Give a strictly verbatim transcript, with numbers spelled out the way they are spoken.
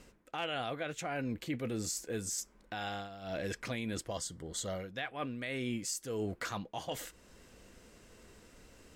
I don't know. I've got to try and keep it as as uh, as clean as possible. So that one may still come off.